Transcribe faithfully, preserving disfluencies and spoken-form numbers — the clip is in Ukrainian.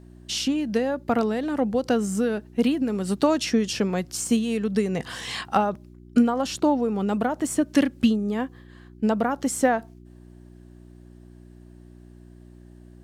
ще йде паралельна робота з рідними, з оточуючими цієї людини. Налаштовуємо набратися терпіння, набратися